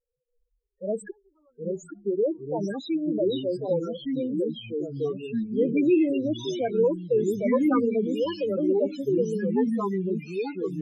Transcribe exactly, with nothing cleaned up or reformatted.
Растерет по нашей небольшой колокольной дощечке. Разделили ее шарлотку из того самого дела, который